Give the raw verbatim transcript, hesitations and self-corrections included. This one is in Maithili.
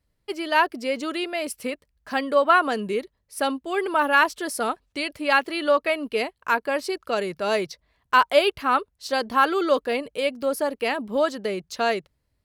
जिलाक जेजुरीमे स्थित खण्डोबा मन्दिर सम्पूर्ण महाराष्ट्रसँ तीर्थयात्रीलोकनिकेँ आकर्षित करैत अछि आ एहिठाम श्रद्धालुलोकनि एक दोसरकेँ भोज दैत छथि।